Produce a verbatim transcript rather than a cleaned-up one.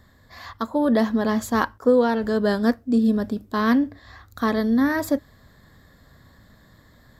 Aku udah merasa keluarga banget di Himatipan karena set